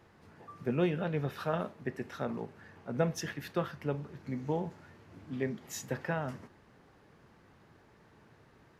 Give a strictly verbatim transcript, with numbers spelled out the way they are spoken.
ולא יראה לבבך בתתך לו. אדם צריך לפתוח את ליבו לצדקה,